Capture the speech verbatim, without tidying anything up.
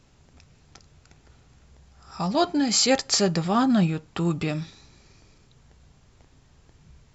холодное сердце два на ютубе